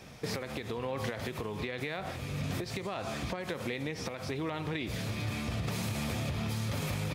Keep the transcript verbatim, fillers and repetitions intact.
इस सड़क के दोनों ओर ट्रैफिक को रोक दिया गया। इसके बाद फाइटर प्लेन ने सड़क से ही उड़ान भरी।